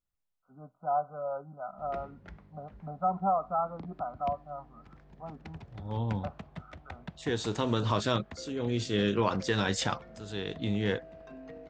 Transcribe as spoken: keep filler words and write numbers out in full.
直接加个一两呃每每张票加个一百刀这样子，我已经哦，对确实他们好像是用一些软件来抢这些音乐，